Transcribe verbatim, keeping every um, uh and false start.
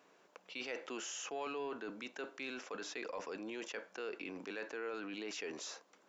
He had to swallow the bitter pill for the sake of a new chapter in bilateral relations.